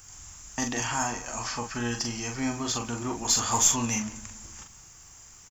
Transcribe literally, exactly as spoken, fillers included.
At the height of popularity, every member of the group was a household name.